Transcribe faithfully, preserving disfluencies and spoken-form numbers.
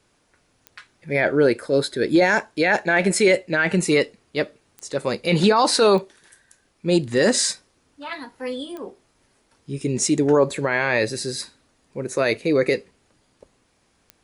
If I got really close to it. Yeah, yeah, now I can see it. Now I can see it. Yep, it's definitely... And he also made this. Yeah, for you. You can see the world through my eyes. This is what it's like. Hey, Wicket.